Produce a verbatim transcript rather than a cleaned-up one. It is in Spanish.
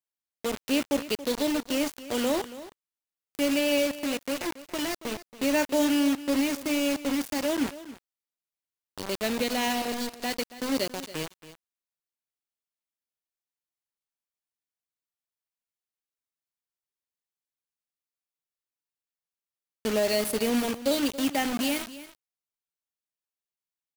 ¿Por qué? Porque todo lo que es olor se le, se le pega al chocolate, queda con, con, ese, con ese aroma. Y le cambia la, la textura también. Te lo agradecería un montón. Y también